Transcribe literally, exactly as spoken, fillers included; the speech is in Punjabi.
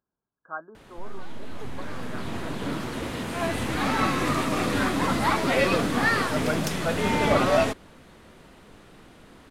ਖਾਲੀ ਸਟੋਰ ਰੂਮ ਦੇ ਉੱਪਰ